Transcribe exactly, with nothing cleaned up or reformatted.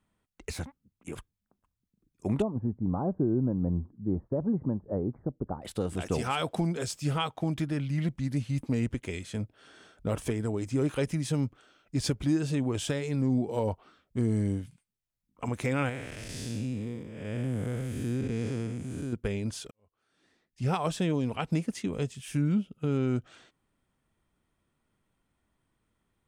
altså, jo, ungdommen synes, de er meget fede, men, men the establishment er ikke så begejstret for Stones. De har jo kun, altså, de har kun det der lille bitte hit med i bagagen, Not Fade Away. De har jo ikke rigtig ligesom etableret sig i U S A endnu, og øh, amerikanerne øh, bands. De har også jo en ret negativ attitude. Øh,